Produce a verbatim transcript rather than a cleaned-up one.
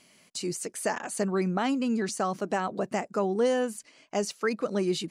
to success and reminding yourself about what that goal is as frequently as you